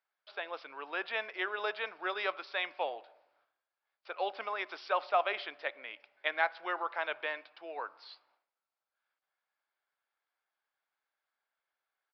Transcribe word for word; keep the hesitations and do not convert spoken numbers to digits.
saying, listen, religion, irreligion, really of the same fold. He said, ultimately, it's a self-salvation technique, and that's where we're kind of bent towards.